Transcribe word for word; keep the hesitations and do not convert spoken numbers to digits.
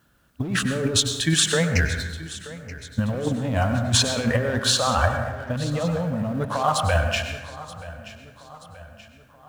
Leaf noticed two strangers, two strangers, an old man who sat at Eric's side and a young woman on the crossbench.